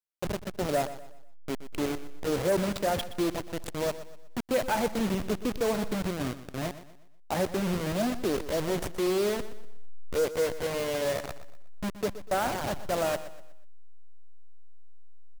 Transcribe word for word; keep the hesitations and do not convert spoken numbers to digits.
para concordar, porque eu realmente acho que uma pessoa... Porque arrependimento, o que é o arrependimento, né? Arrependimento é você é, é, é, consertar aquela...